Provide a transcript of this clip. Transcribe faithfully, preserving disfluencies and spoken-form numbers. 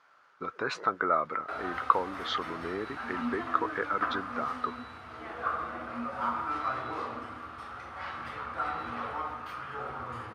La testa glabra e il collo sono neri e il becco è argentato.